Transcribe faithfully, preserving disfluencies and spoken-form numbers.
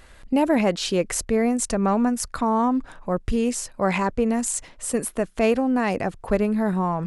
Never had she experienced a moment's calm or peace or happiness since the fatal night of quitting her home.